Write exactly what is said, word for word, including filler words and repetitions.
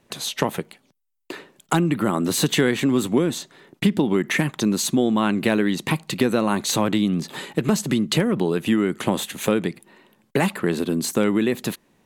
catastrophic. Underground, the situation was worse. People were trapped in the small mine galleries, packed together like sardines. It must have been terrible if you were claustrophobic. Black residents, though, were left to